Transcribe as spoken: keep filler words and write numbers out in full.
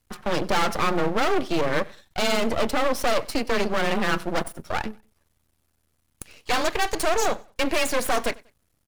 point dots on the road here, and a total set at two thirty-one and a half. What's the play? Yeah, I'm looking at the total in Pacers Celtic.